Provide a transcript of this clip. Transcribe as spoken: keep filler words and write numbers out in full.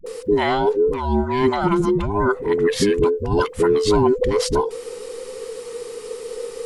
Well, I ran out of the door and received a bullet from his own pistol.